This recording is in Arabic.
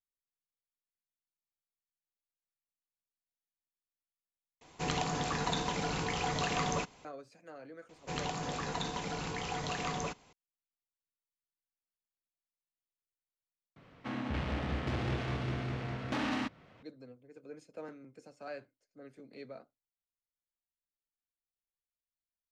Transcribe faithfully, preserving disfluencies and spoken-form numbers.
لا بس احنا اليوم يخلص جدا. احنا كده فاضل لسه تمن تسع ساعات، نعمل فيهم ايه بقى؟